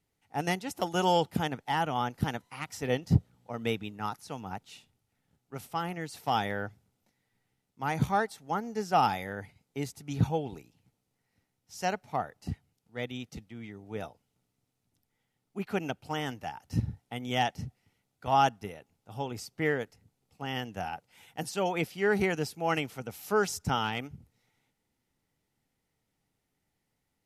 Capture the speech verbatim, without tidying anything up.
And then just a little kind of add-on, kind of accident, or maybe not so much. Refiner's fire. My heart's one desire is to be holy, set apart, ready to do your will. We couldn't have planned that, and yet God did. The Holy Spirit planned that. And so if you're here this morning for the first time,